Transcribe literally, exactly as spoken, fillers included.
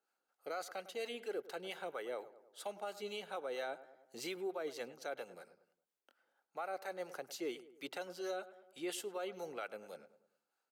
राजखान्थियारि गोरोबथानि हाबायाव सम्भाजीनि हाबाया जिवुबाईजों जादोंमोन। माराठा नेमखान्थियै बिथांजोआ येसुबाई मुं लादोंमोन।